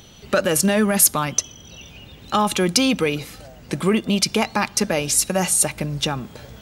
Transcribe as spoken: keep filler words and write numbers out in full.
But there's no respite. After a debrief, the group need to get back to base for their second jump.